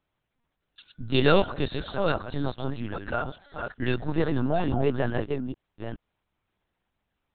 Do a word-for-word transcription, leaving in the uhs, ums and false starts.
Dès lors que ce sera bien entendu le cas, le gouvernement émet un avis.